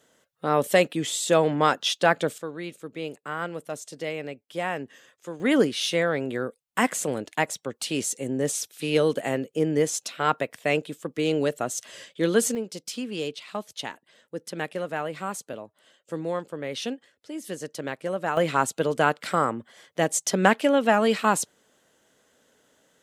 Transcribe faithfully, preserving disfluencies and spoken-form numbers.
Oh, thank you so much, Doctor Farid, for being on with us today. And again, for really sharing your excellent expertise in this field and in this topic. Thank you for being with us. You're listening to T V H Health Chat with Temecula Valley Hospital. For more information, please visit Temecula Valley Hospital dot com. That's Temecula Valley Hospital.